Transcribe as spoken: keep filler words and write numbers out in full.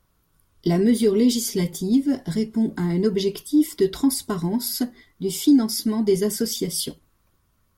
La mesure législative répond à un objectif de transparence du financement des associations.